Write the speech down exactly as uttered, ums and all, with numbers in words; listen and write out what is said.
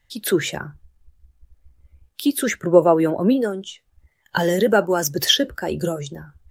Kicusia. Kicuś próbował ją ominąć, ale ryba była zbyt szybka i groźna.